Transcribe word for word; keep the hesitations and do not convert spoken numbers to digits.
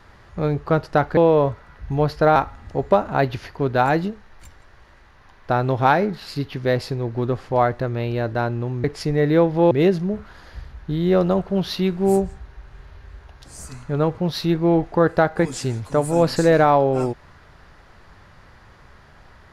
Enquanto tá, vou mostrar, opa, a dificuldade. Tá no hard. Se tivesse no God of War também ia dar no medicine ali, eu vou mesmo. E eu não consigo eu não consigo cortar a cutscene. Então vou acelerar o